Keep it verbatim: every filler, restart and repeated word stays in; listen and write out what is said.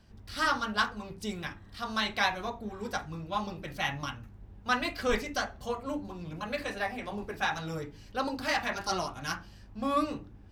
ถ้ามันรักมึงจริงอ่ะทำไมกลายเป็นว่ากูรู้จักมึงว่ามึงเป็นแฟนมันมันไม่เคยที่จะโพสต์รูปมึงหรือมันไม่เคยแสดงให้เห็นว่ามึงเป็นแฟนมันเลยแล้วมึงให้อภัยมันตลอดอ่ะนะมึง